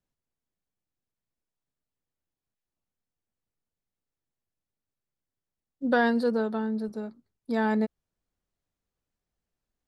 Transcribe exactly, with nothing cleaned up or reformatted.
Bence de, bence de.